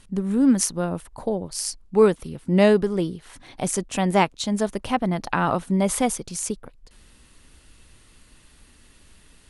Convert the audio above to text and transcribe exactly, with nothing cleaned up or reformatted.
The rumors were, of course, worthy of no belief, as the transactions of the cabinet are of necessity secret.